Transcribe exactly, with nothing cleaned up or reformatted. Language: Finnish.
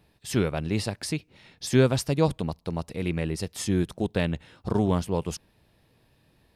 Syövän lisäksi syövästä johtumattomat elimelliset syyt, kuten ruoansulatus,